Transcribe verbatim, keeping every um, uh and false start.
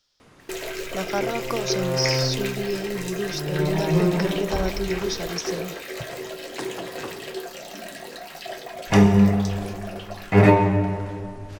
Nafarroako zainzuriei buruz egindako ikerketa bati buruz ari zen.